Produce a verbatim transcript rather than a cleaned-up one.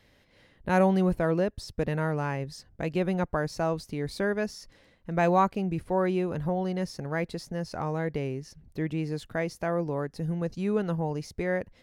not only with our lips, but in our lives, by giving up ourselves to your service, and by walking before you in holiness and righteousness all our days, through Jesus Christ our Lord, to whom with you and the Holy Spirit